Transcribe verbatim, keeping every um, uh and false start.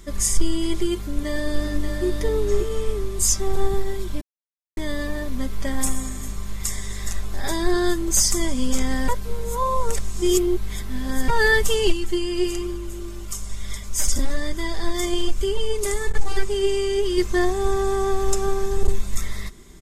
Nagsilid na bituin sa iyong mga mata. Ang saya mo din pag-ibig, sana ay di na mag-iba.